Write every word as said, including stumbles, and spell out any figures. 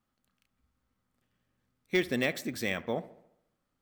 Here's the next example.